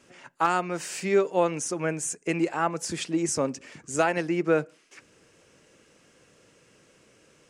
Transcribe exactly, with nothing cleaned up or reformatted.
Arme für uns, um uns in die Arme zu schließen und seine Liebe